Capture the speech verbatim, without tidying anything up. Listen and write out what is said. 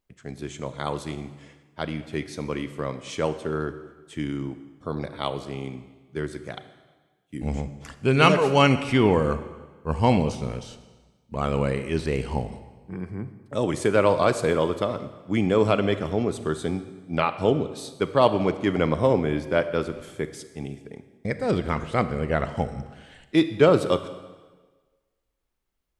transitional housing. How do you take somebody from shelter to permanent housing? There's a gap. Huge. Mm-hmm. The number one cure for homelessness, by the way, is a home. Mm-hmm. Oh, we say that all, I say it all the time. We know how to make a homeless person not homeless. The problem with giving them a home is that doesn't fix anything. It does accomplish something. They got a home. It does.